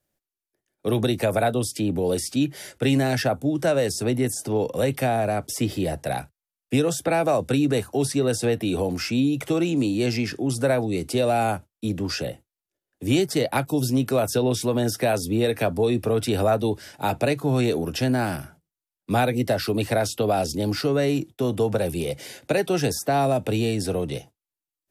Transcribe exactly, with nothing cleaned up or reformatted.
Rubrika V radosti i bolesti prináša pútavé svedectvo lekára psychiatra. Vyrozprával príbeh o sile svätých homší, ktorými Ježiš uzdravuje telá i duše. Viete, ako vznikla celoslovenská zbierka Boj proti hladu a pre koho je určená? Margita Šumichrastová z Nemšovej to dobre vie, pretože stála pri jej zrode.